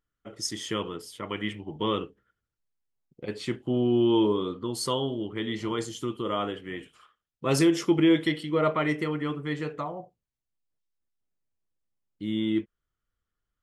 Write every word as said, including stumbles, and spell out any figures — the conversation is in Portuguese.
que se chama xamanismo urbano. É tipo, não são religiões estruturadas mesmo. Mas eu descobri que aqui em Guarapari tem a União do Vegetal e